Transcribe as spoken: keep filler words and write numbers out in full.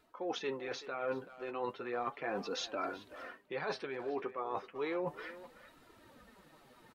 Coarse India stone, then onto the Arkansas stone. It has to be a water bathed wheel.